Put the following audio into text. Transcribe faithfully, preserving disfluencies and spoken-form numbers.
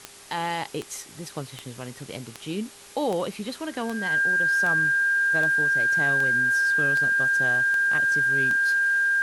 Uh, it's this one session is running until the end of June. Or if you just want to go on there and order some Vela Forte, Tailwinds, Squirrel's Nut Butter, Active Root,